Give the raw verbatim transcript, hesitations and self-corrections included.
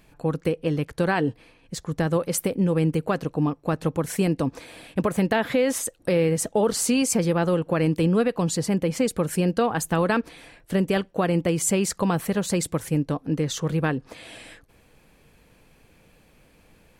Corte Electoral, escrutado este noventa y cuatro coma cuatro por ciento. En porcentajes, eh, Orsi se ha llevado el cuarenta y nueve coma sesenta y seis por ciento hasta ahora, frente al cuarenta y seis coma cero seis por ciento de su rival.